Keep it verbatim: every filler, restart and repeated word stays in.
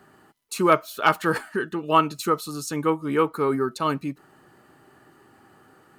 two episodes after one to two episodes of Sengoku Yoko, you're telling people